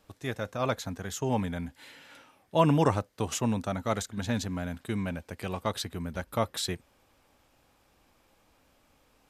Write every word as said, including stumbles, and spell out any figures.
Tietää, että Aleksanteri Suominen on murhattu sunnuntaina kahdeskymmenesensimmäinen kymmenettä kello kaksikymmentäkaksi.